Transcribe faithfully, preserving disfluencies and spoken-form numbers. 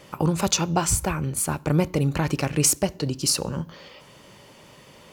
o non faccio abbastanza per mettere in pratica il rispetto di chi sono,